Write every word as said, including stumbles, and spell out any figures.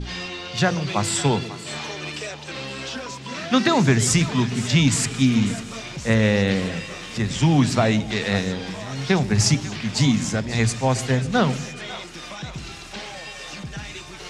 Já não passou? Não tem um versículo que diz que é, Jesus vai... É, não tem um versículo que diz? A minha resposta é não.